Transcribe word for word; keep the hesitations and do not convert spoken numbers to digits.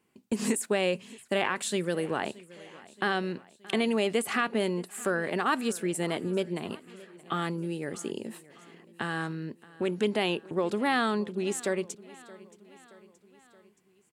in this way that I actually really like. Um, and anyway, this happened for an obvious reason at midnight on New Year's Eve. Um, when midnight rolled around, we started to